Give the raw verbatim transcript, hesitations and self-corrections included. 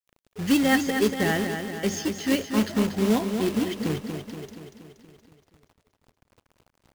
Villers-Étal est situé entre Rouen et Yvetot.